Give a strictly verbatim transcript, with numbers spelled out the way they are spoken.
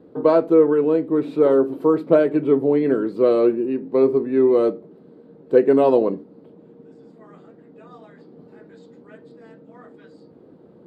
We're about to relinquish our first package of wieners. Uh, both of you uh, take another one.